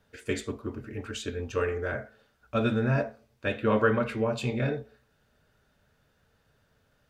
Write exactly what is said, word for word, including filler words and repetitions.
Facebook group if you're interested in joining that. Other than that, thank you all very much for watching again.